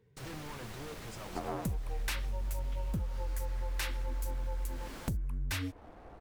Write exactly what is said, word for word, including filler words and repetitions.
Didn't want to do it because I was